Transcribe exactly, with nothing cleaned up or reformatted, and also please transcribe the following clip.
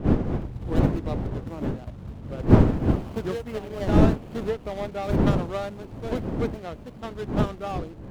keep up with the front of that. But uh, you'll see it again. Two hits on one dolly, trying to run, pushing a six hundred pound dolly.